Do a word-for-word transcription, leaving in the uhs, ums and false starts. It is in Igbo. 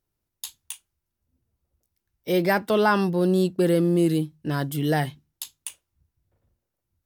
Ị gatụla mbụ n'ikpere mmiri na Julaị?